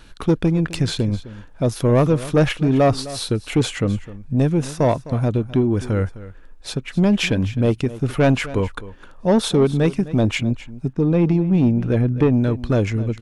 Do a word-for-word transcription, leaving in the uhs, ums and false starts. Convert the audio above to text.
clipping and kissing. As for other fleshly lusts, Sir Tristram never thought nor had to do with her. Such mention maketh the French book. Also it maketh mention that the lady weened there had been no pleasure but